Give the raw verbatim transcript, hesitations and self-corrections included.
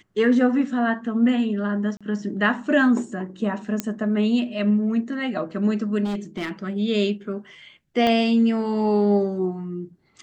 Eu já ouvi falar também lá das proxim- da França, que a França também é muito legal, que é muito bonito. Tem a Torre Eiffel, tem o